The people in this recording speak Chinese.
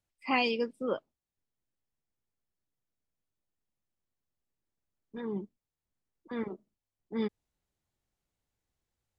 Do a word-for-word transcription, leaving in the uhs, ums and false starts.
猜一个字。嗯嗯嗯